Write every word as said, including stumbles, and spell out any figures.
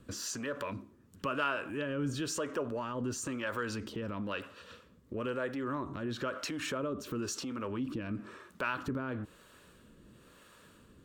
snip them. But that yeah, it was just like the wildest thing ever as a kid. I'm like, what did I do wrong? I just got two shutouts for this team in a weekend, back to back.